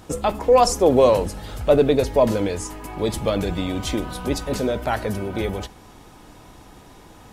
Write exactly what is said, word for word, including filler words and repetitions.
across the world. But the biggest problem is, which bundle do you choose? Which internet package will be able to